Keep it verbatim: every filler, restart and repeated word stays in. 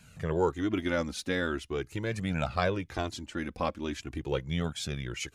going to work. You'll be able to get down the stairs, but can you imagine being in a highly concentrated population of people like New York City or Chicago?